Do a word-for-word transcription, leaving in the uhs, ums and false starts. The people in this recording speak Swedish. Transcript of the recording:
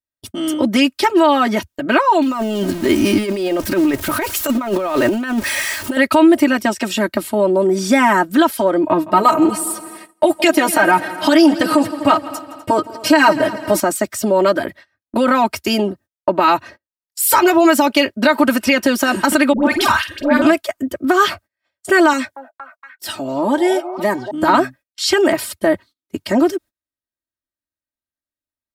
Mm. Och det kan vara jättebra om man är med i något roligt projekt att man går all in. Men när det kommer till att jag ska försöka få någon jävla form av balans och att jag så här, har inte shoppat på kläder på så här sex månader, går rakt in och bara samla på mig saker, dra kortet för tre tusen. Alltså det går på en kvart. Men, va? Snälla, ta det, vänta, känn efter. Det kan gå typ